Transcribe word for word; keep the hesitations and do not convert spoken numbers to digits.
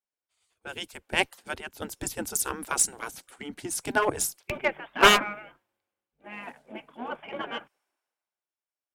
Ulrike Beck wird jetzt uns ein bisschen zusammenfassen, was Greenpeace genau ist. Ich denke, es ist ähm, eine, eine große internationale